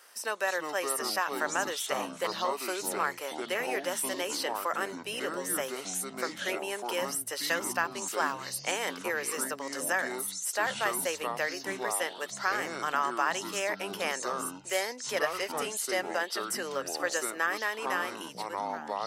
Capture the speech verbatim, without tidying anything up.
There's no better no place better to shop place for Mother's Day than Whole Foods Market. They're your destination for unbeatable savings, from premium gifts to show-stopping flowers and irresistible desserts. Start by saving thirty-three percent with Prime on all body care and candles. Then get a fifteen stem bunch of tulips for just nine ninety-nine each with Prime.